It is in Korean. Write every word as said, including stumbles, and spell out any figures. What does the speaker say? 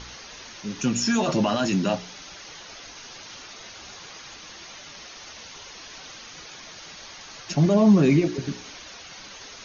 좀 수요가 더 많아진다. 정답 한번 얘기해보세요.